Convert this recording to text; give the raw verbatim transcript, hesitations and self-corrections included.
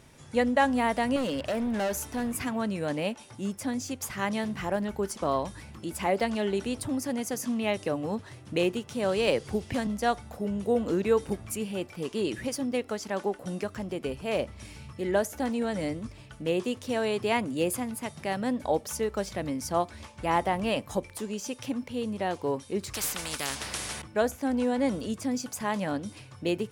연방 야당의 앤 러스턴 상원의원의 이천십사 년 발언을 꼬집어 이 자유당 연립이 총선에서 승리할 경우 메디케어의 보편적 공공의료 복지 혜택이 훼손될 것이라고 공격한 데 대해 이 러스턴 의원은 메디케어에 대한 예산 삭감은 없을 것이라면서 야당의 겁주기식 캠페인이라고 일축했습니다. 러스턴 의원은 이천십사 년 메디케어